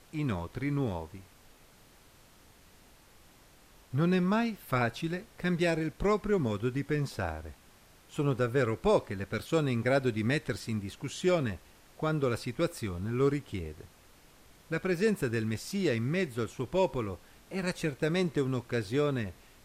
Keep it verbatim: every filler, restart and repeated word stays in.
inoltri nuovi. Non è mai facile cambiare il proprio modo di pensare. Sono davvero poche le persone in grado di mettersi in discussione quando la situazione lo richiede. La presenza del Messia in mezzo al suo popolo era certamente un'occasione